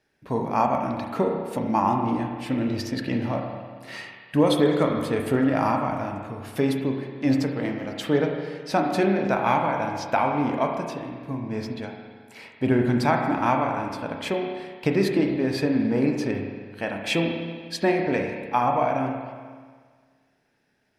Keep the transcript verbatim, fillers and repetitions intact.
på Arbejderen punktum d k for meget mere journalistisk indhold. Du er også velkommen til at følge Arbejderen på Facebook, Instagram eller Twitter, samt tilmelde dig Arbejderens daglige opdatering på Messenger. Vil du i kontakt med Arbejderens redaktion, kan det ske ved at sende en mail til redaktion bindestreg arbejderen